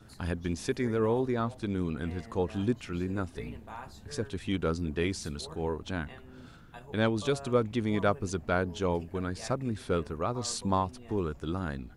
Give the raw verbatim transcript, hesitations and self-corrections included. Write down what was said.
I had been sitting there all the afternoon and had caught literally nothing, except a few dozen dace and a score of jack. And I was just about giving it up as a bad job when I suddenly felt a rather smart pull at the line.